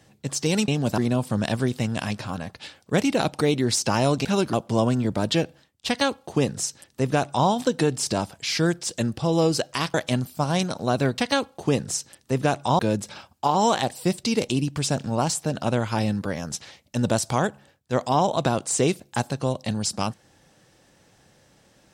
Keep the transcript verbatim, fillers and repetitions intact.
It's Danny Payne with Reno from Everything Iconic. Ready to upgrade your style game without blowing your budget? Check out Quince. They've got all the good stuff, shirts and polos, acro, and fine leather. Check out Quince. They've got all goods, all at fifty to eighty percent less than other high-end brands. And the best part? They're all about safe, ethical, and responsible.